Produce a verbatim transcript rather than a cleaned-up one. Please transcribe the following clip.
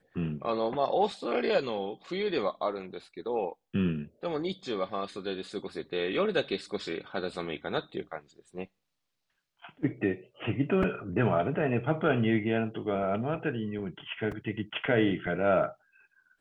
うん。あの、まあ、オーストラリアの冬ではあるんですけど、うん。でも日中は半袖で過ごせて、夜だけ少し肌寒いかなっていう感じですね。といって、赤道、でもあれだよね、パプアニューギニアとか、あの辺りにも比較的近いから、